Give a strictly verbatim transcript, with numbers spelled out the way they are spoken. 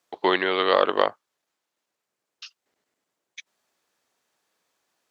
Çok oynuyordu galiba.